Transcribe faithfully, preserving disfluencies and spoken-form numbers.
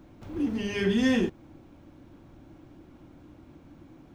ไม่มีพี่